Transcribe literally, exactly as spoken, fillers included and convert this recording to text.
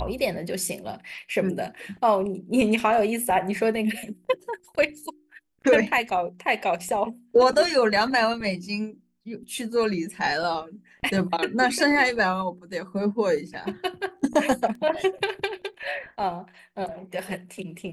好一点的就行了什么的。哦，你你你好有意思啊！你说那个恢复，对，太搞太搞笑了。我都有两百万美金去做理财了，对吧？那剩下一百万我不得挥霍一下？嗯嗯，对，很挺挺。